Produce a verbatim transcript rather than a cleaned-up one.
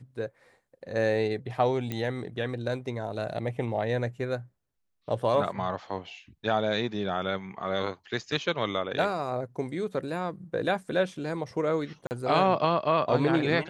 آه، بيحاول يعمل بيعمل لاندنج على اماكن معينه كده، او لا ما تعرفها؟ اعرفهاش، دي على ايه؟ دي على على بلاي ستيشن ولا على لا، ايه؟ على الكمبيوتر، لعب لعب فلاش اللي هي مشهوره قوي دي بتاعت اه زمان. اه اه او اه، يعني ميني اللي هي ميني